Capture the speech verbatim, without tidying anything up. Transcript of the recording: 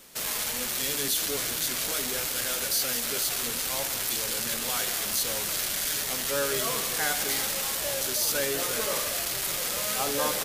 In any sport that you play, you have to have that same discipline off the field and in life. And so I'm very happy to say that I love